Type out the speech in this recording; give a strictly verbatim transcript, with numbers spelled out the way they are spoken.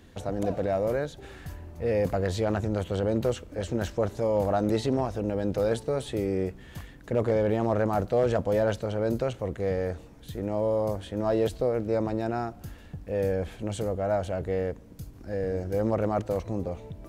También de peleadores, eh, para que sigan haciendo estos eventos. Es un esfuerzo grandísimo hacer un evento de estos y creo que deberíamos remar todos y apoyar estos eventos, porque si no, si no hay esto el día de mañana, eh, no sé lo que hará, o sea que eh, debemos remar todos juntos.